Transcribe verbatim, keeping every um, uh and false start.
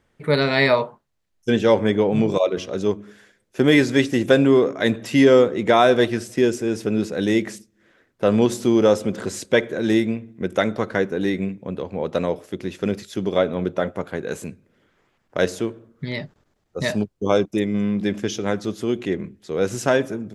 Quälerei auch. Finde ich auch mega unmoralisch. Also für mich ist wichtig, wenn du ein Tier, egal welches Tier es ist, wenn du es erlegst, dann musst du das mit Respekt erlegen, mit Dankbarkeit erlegen und auch mal dann auch wirklich vernünftig zubereiten und mit Dankbarkeit essen. Weißt du? Ja. Das Ja. musst du halt dem, dem Fisch dann halt so zurückgeben. So, es ist halt,